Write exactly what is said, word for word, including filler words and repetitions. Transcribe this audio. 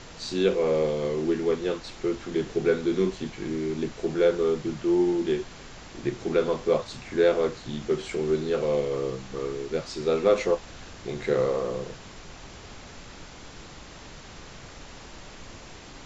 tire euh, ou éloigner un petit peu tous les problèmes de dos, qui, les problèmes de dos, les, les problèmes un peu articulaires qui peuvent survenir euh, euh, vers ces âges-là, tu vois. Donc, euh,